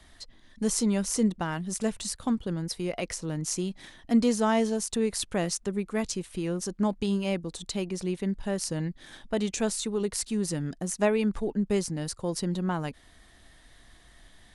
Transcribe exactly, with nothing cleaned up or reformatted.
The Signor Sindbad has left his compliments for your Excellency, and desires us to express the regret he feels at not being able to take his leave in person, but he trusts you will excuse him, as very important business calls him to Malaga.